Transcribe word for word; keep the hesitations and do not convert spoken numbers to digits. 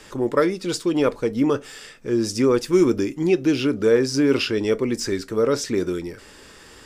Правительству необходимо сделать выводы, не дожидаясь завершения полицейского расследования.